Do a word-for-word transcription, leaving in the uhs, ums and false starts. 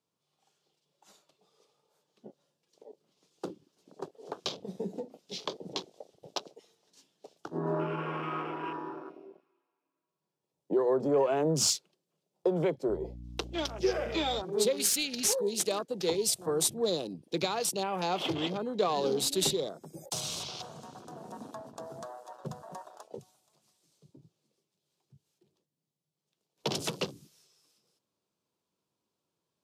Your ordeal ends in victory. J C squeezed out the day's first win. The guys now have three hundred dollars to share.